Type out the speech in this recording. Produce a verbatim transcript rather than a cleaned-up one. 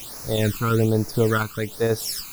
and throw them into a rack like this.